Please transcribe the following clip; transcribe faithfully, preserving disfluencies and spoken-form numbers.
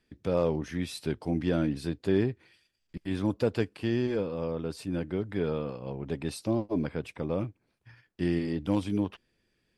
pas au juste combien ils étaient. Ils ont attaqué euh, la synagogue euh, au Daghestan, à Makhachkala, et dans une autre